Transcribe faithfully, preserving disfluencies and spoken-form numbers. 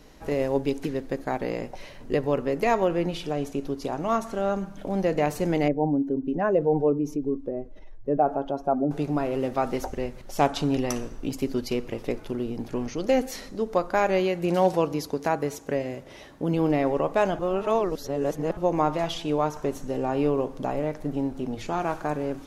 Obiective pe care le vor vedea, vor veni și la instituția noastră, unde de asemenea îi vom întâmpina, le vom vorbi sigur pe de data aceasta un pic mai elevat despre sarcinile instituției prefectului într-un județ, după care din nou vor discuta despre Uniunea Europeană, rolul sale. Vom avea și oaspeți de la Europe Direct din Timișoara, care